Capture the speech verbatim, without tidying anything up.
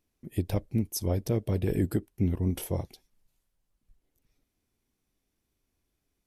Etappenzweiter bei der Ägypten-Rundfahrt.